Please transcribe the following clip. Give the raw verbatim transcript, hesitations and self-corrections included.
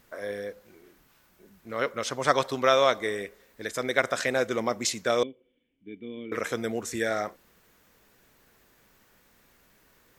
Eh, nos, nos hemos acostumbrado a que el stand de Cartagena es de los más visitados de toda la región de Murcia